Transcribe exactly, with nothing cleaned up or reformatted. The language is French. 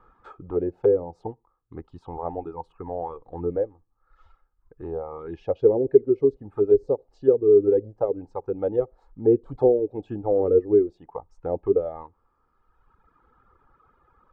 de l'effet à un son, mais qui sont vraiment des instruments euh, en eux-mêmes. Et, euh, et je cherchais vraiment quelque chose qui me faisait sortir de, de la guitare d'une certaine manière, mais tout en continuant à la jouer aussi, quoi. C'était un peu la...